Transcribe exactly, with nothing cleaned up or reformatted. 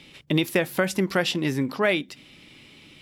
And if their first impression isn't great,